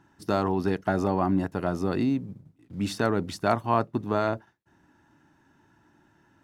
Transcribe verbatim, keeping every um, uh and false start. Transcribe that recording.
در حوزه قضا و امنیت غذایی بیشتر و بیشتر خواهد بود و